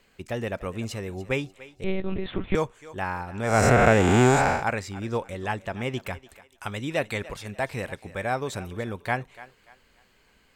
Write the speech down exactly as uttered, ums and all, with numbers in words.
capital de la provincia de Hubei, eh, donde surgió la nueva cepa del virus, ha recibido el alta médica, a medida que el porcentaje de recuperados a nivel local